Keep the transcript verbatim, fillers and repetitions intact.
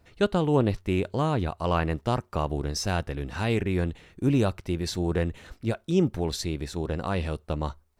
jota luonnehtii laaja-alainen tarkkaavuuden säätelyn häiriön, yliaktiivisuuden ja impulsiivisuuden aiheuttama